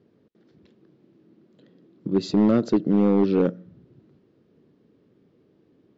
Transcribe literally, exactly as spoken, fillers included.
восемнадцать мне уже